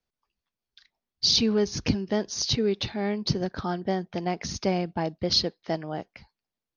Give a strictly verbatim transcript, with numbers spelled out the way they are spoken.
She was convinced to return to the convent the next day by Bishop Fenwick.